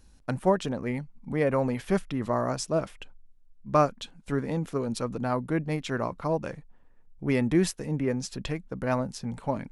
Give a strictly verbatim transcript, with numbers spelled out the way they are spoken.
Unfortunately, we had only fifty Varas left, but, through the influence of the now good-natured alcalde, we induced the Indians to take the balance in coin.